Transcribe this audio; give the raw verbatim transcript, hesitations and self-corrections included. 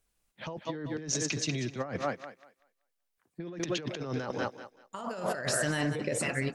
help your business continue to thrive? Who would like to jump in on that one? I'll go first, and then because Sandra, you